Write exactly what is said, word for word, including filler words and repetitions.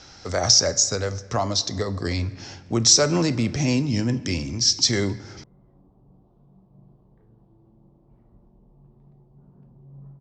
of assets that have promised to go green would suddenly be paying human beings to